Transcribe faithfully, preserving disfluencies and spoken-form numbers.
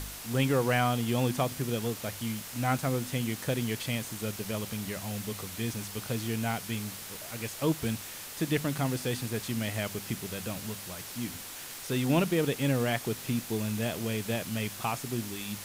linger around and you only talk to people that look like you, nine times out of ten, you're cutting your chances of developing your own book of business because you're not being, I guess, open to different conversations that you may have with people that don't look like you. So you want to be able to interact with people in that way that may possibly lead